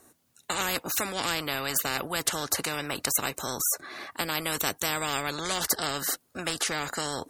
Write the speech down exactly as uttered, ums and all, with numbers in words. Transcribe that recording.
I, from what I know, is that we're told to go and make disciples. And I know that there are a lot of matriarchal